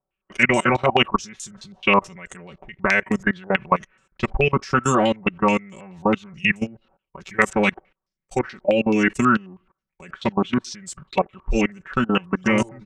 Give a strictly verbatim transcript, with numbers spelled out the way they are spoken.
it'll it'll have like resistance and stuff, and like it'll like kick back when things are happening. Like to pull the trigger on the gun of Resident Evil, like you have to like push it all the way through, like some resistance. It's like you're pulling the trigger of the gun.